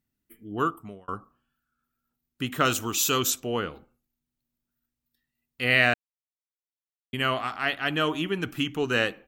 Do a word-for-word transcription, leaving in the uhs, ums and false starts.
work more because we're so spoiled. And, you know, I, I know even the people that